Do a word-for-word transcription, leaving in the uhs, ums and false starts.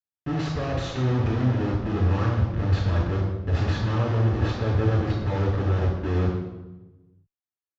He stops to leave with the divine Prince Michael as he smiles over the discovery of his polychromatic beard.